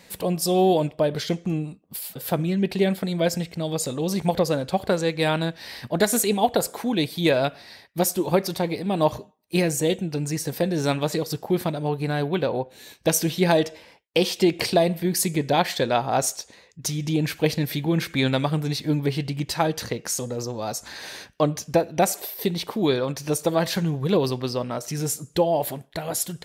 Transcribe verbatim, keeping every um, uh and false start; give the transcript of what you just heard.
und so und bei bestimmten Familienmitgliedern von ihm weiß ich nicht genau, was da los ist. Ich mochte auch seine Tochter sehr gerne. Und das ist eben auch das Coole hier, was du heutzutage immer noch eher selten dann siehst in Fantasy-Sachen, was ich auch so cool fand am Original Willow, dass du hier halt echte, kleinwüchsige Darsteller hast, die die entsprechenden Figuren spielen. Da machen sie nicht irgendwelche Digitaltricks oder sowas. Und da, das finde ich cool. Und das, da war halt schon in Willow so besonders. Dieses Dorf und da hast du